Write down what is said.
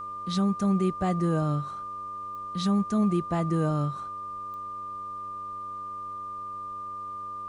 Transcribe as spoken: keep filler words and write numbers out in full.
J'entends des pas dehors. J'entends des pas dehors.